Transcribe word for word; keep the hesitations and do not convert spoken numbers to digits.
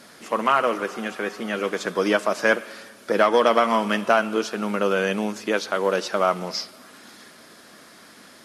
Informar aos veciños e veciñas do que se podía facer, pero agora van aumentando ese número de denuncias, agora xa vamos